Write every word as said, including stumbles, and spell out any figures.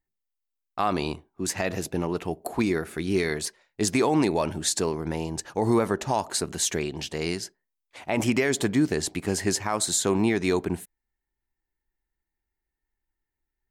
Ami, whose head has been a little queer for years, is the only one who still remains, or who ever talks of the strange days. And he dares to do this because his house is so near the open field.